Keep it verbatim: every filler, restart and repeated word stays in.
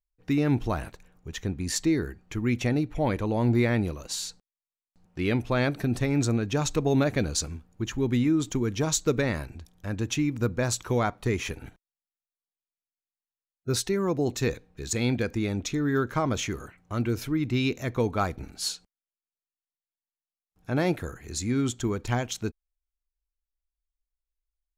The implant, which can be steered to reach any point along the annulus. The implant contains an adjustable mechanism which will be used to adjust the band and achieve the best coaptation. The steerable tip is aimed at the anterior commissure under three D echo guidance. An anchor is used to attach the